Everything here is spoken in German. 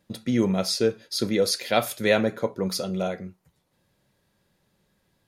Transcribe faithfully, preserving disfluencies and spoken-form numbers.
und Biomasse sowie aus Kraft-Wärme-Kopplungsanlagen.